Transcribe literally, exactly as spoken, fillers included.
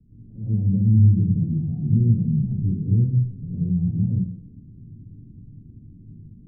kehidupan kami dan hati itu dari mana